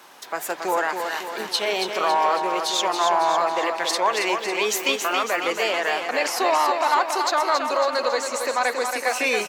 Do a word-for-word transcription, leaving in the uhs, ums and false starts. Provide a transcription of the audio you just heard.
spazzatura in centro dove ci sono delle persone, dei turisti, è un bel vedere. Nel suo palazzo c'è un androne dove sistemare questi casini. Sì.